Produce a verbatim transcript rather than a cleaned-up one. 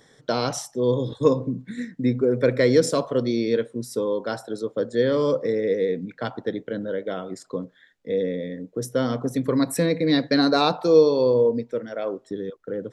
Tasto di que perché io soffro di reflusso gastroesofageo e mi capita di prendere Gaviscon. E questa questa informazione che mi hai appena dato mi tornerà utile, io credo.